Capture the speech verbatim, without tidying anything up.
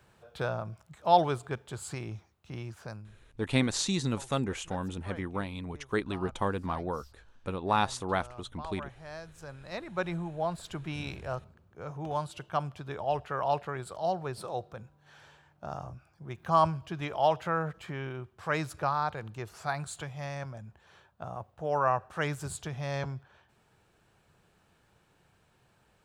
Um, always good to see Keith. And there came a season of thunderstorms and heavy rain, which greatly retarded my work. But at last the raft was completed. And anybody who wants to be, uh, who wants to come to the altar, altar is always open. Uh, we come to the altar to praise God and give thanks to Him and uh, pour our praises to Him.